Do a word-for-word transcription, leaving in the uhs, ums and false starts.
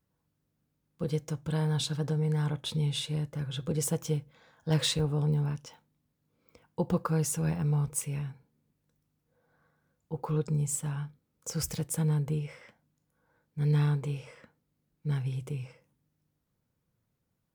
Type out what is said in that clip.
bude to pre naše vedomie náročnejšie, takže bude sa ti ľahšie uvoľňovať. Upokoj svoje emócie. Ukľudni sa. Sústreď sa na dých, na nádych, na výdych.